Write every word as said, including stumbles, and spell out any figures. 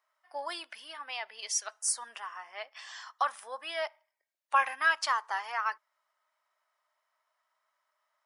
कोई भी हमें अभी इस वक्त सुन रहा है और वो भी पढ़ना चाहता है,